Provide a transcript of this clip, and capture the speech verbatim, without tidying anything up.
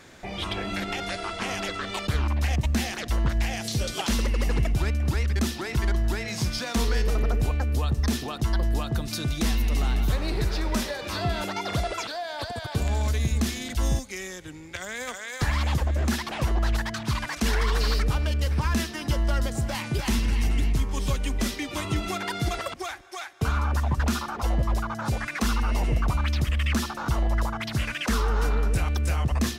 Ladies and gentlemen, welcome to the afterlife. And he hit you with that jab, jab. All these people getting down. I make it hotter than your thermostat. Yeah. People thought you with me when you what? What? What? What? Down, down,